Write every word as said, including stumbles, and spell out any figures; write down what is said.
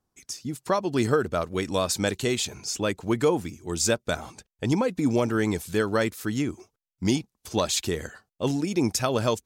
You've probably heard about weight loss medications like Wegovy or Zepbound, and you might be wondering if they're right for you. Meet PlushCare, a leading telehealth